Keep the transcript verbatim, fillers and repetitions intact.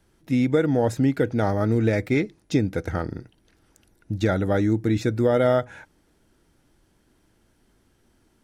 ਤੀਬਰ ਮੌਸਮੀ ਘਟਨਾਵਾਂ ਨੂੰ ਲੈ ਕੇ ਚਿੰਤਤ ਹਨ। ਜਲਵਾਯੂ ਪਰਿਸ਼ਦ ਦੁਆਰਾ